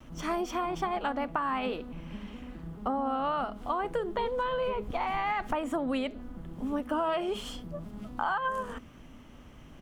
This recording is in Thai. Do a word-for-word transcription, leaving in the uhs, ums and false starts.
ใช่ใช่ใช่เราได้ไปเออโอ้ยตื่นเต้นมากเลยแกไปสวิตโอ้ my gosh